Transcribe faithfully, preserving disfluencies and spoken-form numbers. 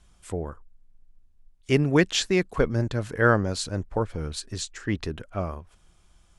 four. In which the equipment of Aramis and Porthos is treated of.